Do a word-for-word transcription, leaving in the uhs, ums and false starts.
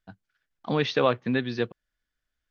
Ama işte vaktinde biz